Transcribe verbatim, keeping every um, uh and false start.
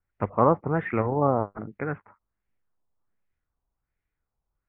طب خلاص ماشي، لو هو كده قشطة.